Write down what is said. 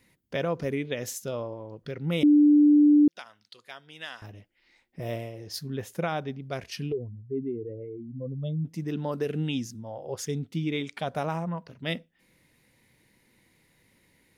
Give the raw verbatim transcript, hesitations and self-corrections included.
però per il resto per me tanto camminare eh, sulle strade di Barcellona, vedere i monumenti del modernismo o sentire il catalano, per me